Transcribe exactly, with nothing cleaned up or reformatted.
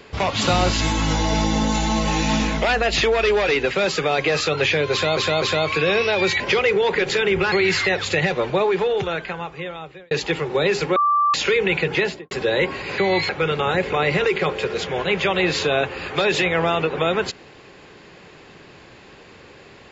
Pop stars. Right, that's Shawaddy Waddy, the first of our guests on the show this afternoon. That was Johnny Walker, Tony Black, Three Steps to Heaven. Well, we've all uh, come up here our various different ways. The road is extremely congested today. Paul Chapman and I fly helicopter this morning. Johnny's uh, moseying around at the moment.